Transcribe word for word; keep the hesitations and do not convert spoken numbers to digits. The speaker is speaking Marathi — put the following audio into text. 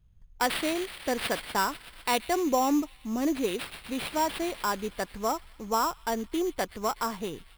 असेल तर सत्ता, ॲटम बॉम्ब म्हणजेच विश्वाचे आदितत्व वा अंतिम तत्व आहे.